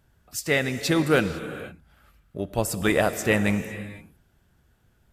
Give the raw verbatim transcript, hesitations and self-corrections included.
Outstanding children, or possibly outstanding